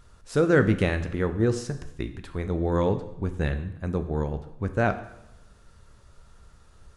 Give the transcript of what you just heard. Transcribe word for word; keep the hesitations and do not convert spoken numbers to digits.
So there began to be a real sympathy between the world within and the world without.